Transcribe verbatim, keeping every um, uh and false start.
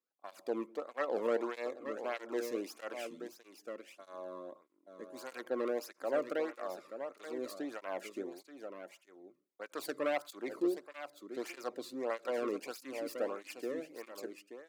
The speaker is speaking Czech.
A v tomhle ohledu je možná dnes nejstarší. Jak už jsem řekl, jmenuje se Kammertrade a rozhodně stojí za návštěvu. Letos se koná v Curychu, což je za poslední léta jeho nejčastější stanoviště.